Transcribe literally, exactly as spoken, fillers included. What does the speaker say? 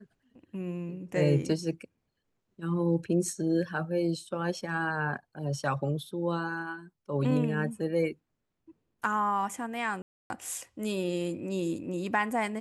嗯，对，就对，是给然后平时还会刷一下呃小红书啊、抖音啊嗯，之类。哦，像那样，你你你一般在那